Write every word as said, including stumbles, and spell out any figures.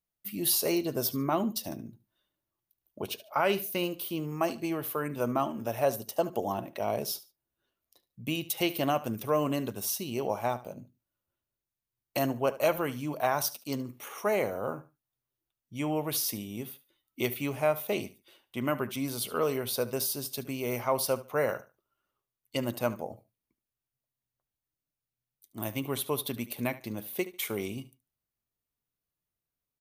if you say to this mountain, which I think he might be referring to the mountain that has the temple on it, guys, be taken up and thrown into the sea, it will happen. And whatever you ask in prayer, you will receive if you have faith. Do you remember Jesus earlier said this is to be a house of prayer in the temple? And I think we're supposed to be connecting the fig tree